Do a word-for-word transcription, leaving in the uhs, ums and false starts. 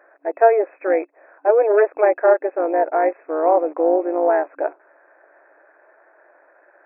I tell you straight, I wouldn't risk my carcass on that ice for all the gold in Alaska.